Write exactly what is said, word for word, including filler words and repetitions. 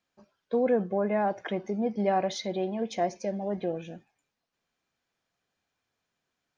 Туры более открытыми для расширения участия молодежи.